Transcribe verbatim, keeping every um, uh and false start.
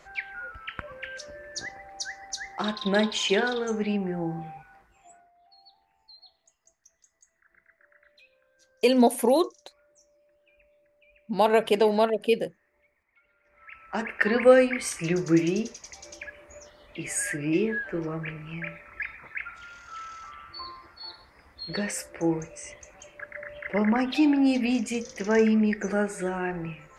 От начала времен. المفروض مرة كده ومرة كده. Открываюсь любви и свету во мне. Господь, помоги мне видеть Твоими глазами